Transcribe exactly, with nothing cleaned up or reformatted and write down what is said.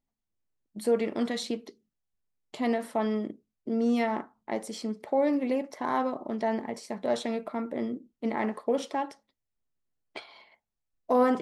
so den Unterschied kenne von mir, als ich in Polen gelebt habe und dann, als ich nach Deutschland gekommen bin, in eine Großstadt. Und